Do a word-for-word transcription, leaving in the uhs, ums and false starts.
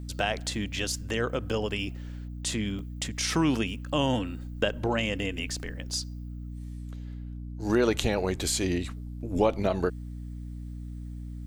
back to just their ability to to truly own that brand and the experience. Really can't wait to see what number